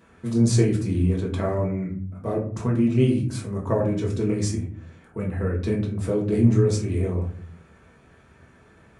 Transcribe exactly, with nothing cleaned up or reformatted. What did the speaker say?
In safety he hit a town about twenty leagues from the cottage of De Lacy, when her attendant fell dangerously ill.